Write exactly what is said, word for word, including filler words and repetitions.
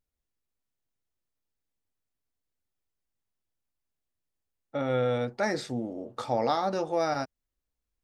呃，袋鼠考拉的话。